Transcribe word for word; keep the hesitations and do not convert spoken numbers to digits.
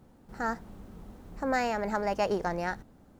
ฮะทำไมอะมันทำอะไรแกอีกตอนเนี้ย